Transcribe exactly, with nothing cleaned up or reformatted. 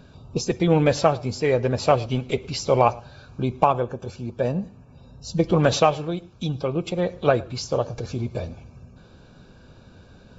Este primul mesaj din seria de mesaje din Epistola lui Pavel către Filipeni. Subiectul mesajului: Introducere la Epistola către Filipeni.